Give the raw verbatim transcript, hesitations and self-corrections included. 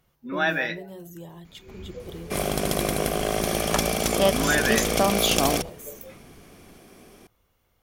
Um Nueve, homem asiático de preto Sete nueve, está no chão.